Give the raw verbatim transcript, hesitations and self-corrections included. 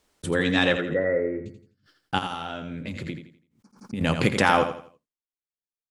wearing that every day, um, and could be, you know, picked out